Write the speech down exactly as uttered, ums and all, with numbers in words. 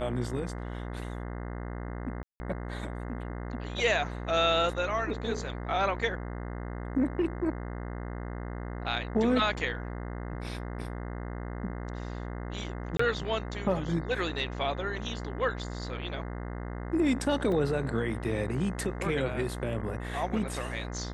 on his list. Yeah, uh, that aren't as good as him. I don't care. I what? do not care. He, there's one dude who's oh, literally named Father, and he's the worst, so, you know. Hey, Tucker was a great dad. He took We're care gonna, of his family. I'll win with our hands.